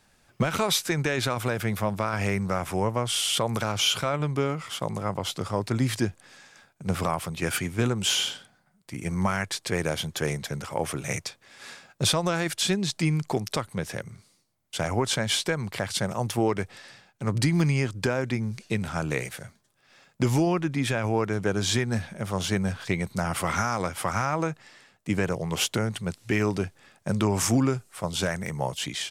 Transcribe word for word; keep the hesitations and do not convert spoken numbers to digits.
Mijn gast in deze aflevering van Waarheen Waarvoor was Sandra Schuilenburg. Sandra was de grote liefde en de vrouw van Jeffrey Willems, die in maart tweeduizend tweeëntwintig overleed. En Sandra heeft sindsdien contact met hem. Zij hoort zijn stem, krijgt zijn antwoorden en op die manier duiding in haar leven. De woorden die zij hoorde werden zinnen en van zinnen ging het naar verhalen. Verhalen die werden ondersteund met beelden en doorvoelen van zijn emoties.